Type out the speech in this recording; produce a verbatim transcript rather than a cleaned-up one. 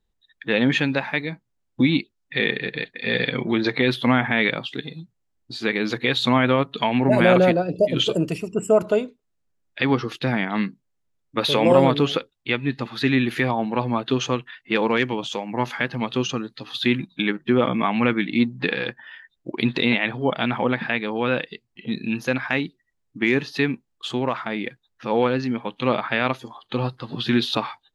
الانيميشن ده حاجه، و آه، آه، والذكاء الاصطناعي حاجه. اصل الذكاء الذكاء الاصطناعي دوت عمره لا ما لا يعرف لا لا، انت انت يوصل. انت شفت الصور طيب؟ ايوه شفتها يا عم، بس عمرها ما والله. هتوصل يا ابني. التفاصيل اللي فيها عمرها ما هتوصل. هي قريبة بس عمرها في حياتها ما هتوصل للتفاصيل اللي بتبقى معمولة بالإيد. آه، وانت يعني هو أنا هقول لك حاجة، هو ده إنسان حي بيرسم صورة حية، فهو لازم يحط لها، هيعرف يحط لها التفاصيل الصح.